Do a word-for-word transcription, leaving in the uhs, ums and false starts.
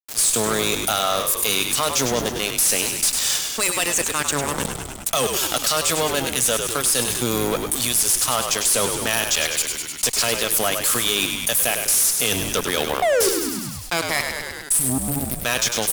story of a conjure woman named Saint. Wait, what is a conjure woman? Oh, a conjure woman is a person who uses conjure, so magic, to kind of like create effects in the real world. Okay. Magical